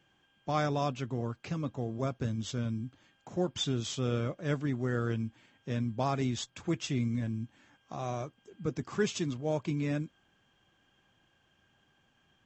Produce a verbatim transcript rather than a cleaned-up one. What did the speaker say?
biological or chemical weapons and corpses uh, everywhere and, and bodies twitching. and uh, But the Christians walking in,